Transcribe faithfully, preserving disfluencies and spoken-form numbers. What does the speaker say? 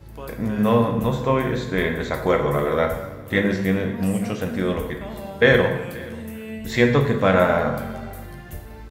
No, no estoy este, en desacuerdo, la verdad. Tienes, tiene mucho sentido lo que dices. Pero siento que para